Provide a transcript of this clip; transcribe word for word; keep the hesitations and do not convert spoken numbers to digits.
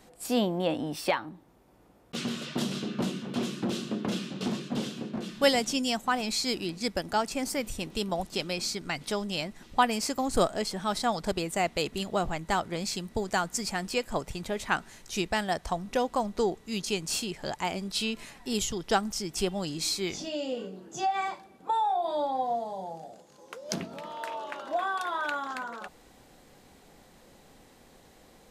纪念意象。为了纪念花莲市与日本高千穗田地盟姐妹市满周年，花莲市公所二十号上午特别在北滨外环道人行步道自强街口停车场举办了同舟共度遇见契合 I N G 艺术装置揭幕仪式。请揭幕！哇！